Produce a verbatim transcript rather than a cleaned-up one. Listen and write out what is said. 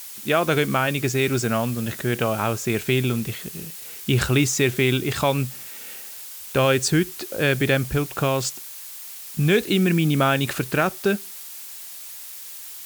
ja, da gehen die Meinungen sehr auseinander und ich höre da auch sehr viel und ich, ich lese sehr viel. Ich kann da jetzt heute äh, bei diesem Podcast nicht immer meine Meinung vertreten.